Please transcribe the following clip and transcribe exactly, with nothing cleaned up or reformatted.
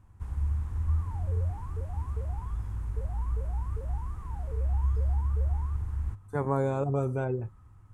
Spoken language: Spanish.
Se apagó la pantalla.